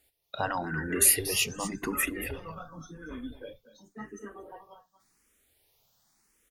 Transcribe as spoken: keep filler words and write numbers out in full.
Allons, laissez Monsieur Mariton finir